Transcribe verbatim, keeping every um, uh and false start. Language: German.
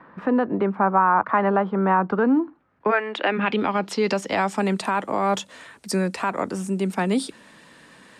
findet. In dem Fall war keine Leiche mehr drin. Und ähm, hat ihm auch erzählt, dass er von dem Tatort, beziehungsweise Tatort ist es in dem Fall nicht,